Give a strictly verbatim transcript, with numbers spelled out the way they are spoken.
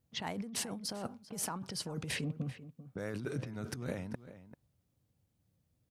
entscheidend für unser gesamtes Wohlbefinden. Weil die Natur ein